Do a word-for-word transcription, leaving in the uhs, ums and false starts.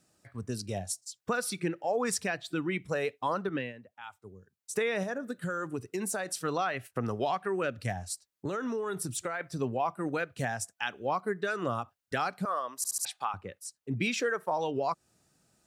with his guests. Plus, you can always catch the replay on demand afterward. Stay ahead of the curve with Insights for Life from the Walker Webcast. Learn more and subscribe to the Walker Webcast at walker dunlop dot com slash pockets. And be sure to follow Walker